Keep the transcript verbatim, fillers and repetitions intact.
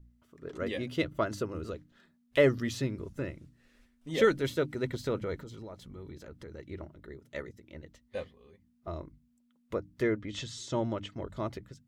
of it, right? Yeah. You can't find someone who's like every single thing. Yeah. Sure, they're still they can still enjoy it because there's lots of movies out there that you don't agree with everything in it. Absolutely. Um, but there would be just so much more content because